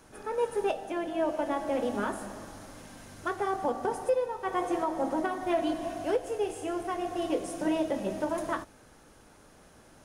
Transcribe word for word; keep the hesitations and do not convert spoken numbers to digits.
加熱で調理を行っております。またポットスチルの形も異なっており、余市で使用されているストレートヘッド型